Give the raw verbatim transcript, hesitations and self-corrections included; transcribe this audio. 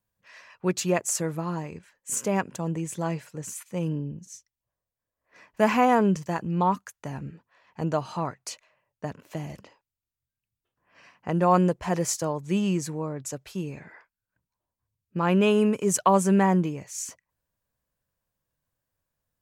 which yet survive, stamped on these lifeless things. The hand that mocked them, and the heart that fed. And on the pedestal these words appear. My name is Ozymandias.